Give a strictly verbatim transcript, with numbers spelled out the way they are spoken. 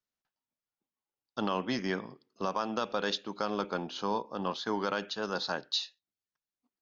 En el vídeo, la banda apareix tocant la cançó en el seu garatge d'assaig.